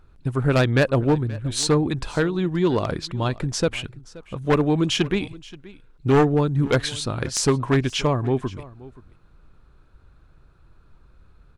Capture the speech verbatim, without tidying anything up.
Never had I met a woman who so entirely realized my conception of what a woman should be, nor one who exercised so great a charm over me.